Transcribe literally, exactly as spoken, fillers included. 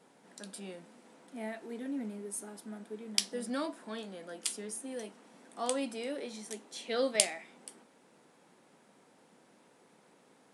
Of June. Yeah, we don't even need this last month. We do nothing. There's no point in it. Like, seriously, like, all we do is just, like, chill there.